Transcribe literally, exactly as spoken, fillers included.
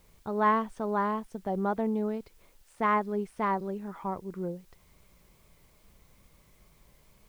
Alas, alas, if thy mother knew it, sadly, sadly her heart would rue it.